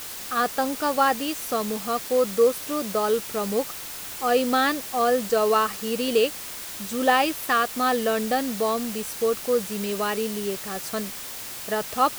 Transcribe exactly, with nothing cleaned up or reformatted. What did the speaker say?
आतङ्कवादी समूहको दोस्रो दल प्रमुख अयमान अल जवाहिरीले जुलाई सातमा लन्डन बम विस्फोटको जिम्मेवारी लिएका छन् र थप